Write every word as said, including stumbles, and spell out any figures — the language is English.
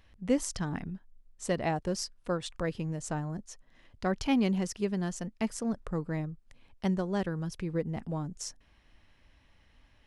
"This time," said Athos, first breaking the silence, "D'Artagnan has given us an excellent program, and the letter must be written at once."